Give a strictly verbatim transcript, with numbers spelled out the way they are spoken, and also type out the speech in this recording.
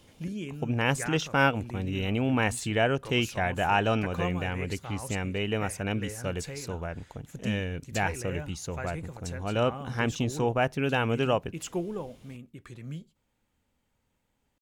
خب نسلش فرق میکنه دیگه، یعنی اون مسیره رو طی کرده. الان ما داریم در مورد کریستیان بیل مثلا بیست سال پیش صحبت میکنیم، ده سال پیش صحبت میکنیم. حالا همچین صحبتی رو در مورد رابط